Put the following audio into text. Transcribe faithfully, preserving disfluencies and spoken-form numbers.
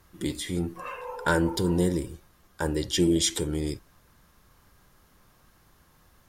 between Antonelli and the Jewish community.